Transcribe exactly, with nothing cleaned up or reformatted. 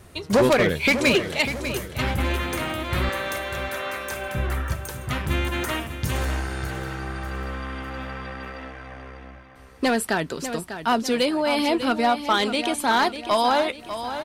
Go, Go for it. it. Hit me. Hit me. नमस्कार दोस्तों, आप जुड़े हुए हैं भव्या पांडे के साथ और